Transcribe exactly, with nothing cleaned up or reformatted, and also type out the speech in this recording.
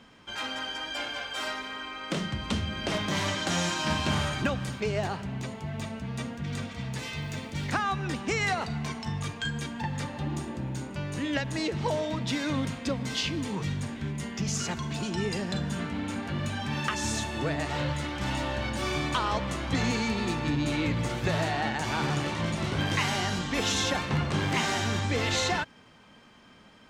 No fear. Come here. Let me hold you. Don't you disappear. I swear I'll be there. Ambition, ambition.